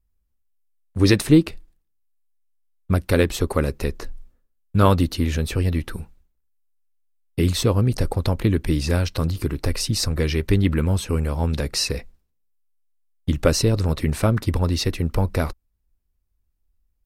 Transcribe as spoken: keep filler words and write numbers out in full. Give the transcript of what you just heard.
« Vous êtes flic ?» McCaleb secoua la tête. « Non, dit-il, je ne suis rien du tout. » Et il se remit à contempler le paysage tandis que le taxi s'engageait péniblement sur une rampe d'accès. Ils passèrent devant une femme qui brandissait une pancarte.